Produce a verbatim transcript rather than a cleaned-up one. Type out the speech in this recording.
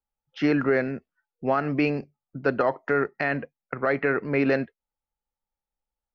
children, one being the doctor and writer Mayland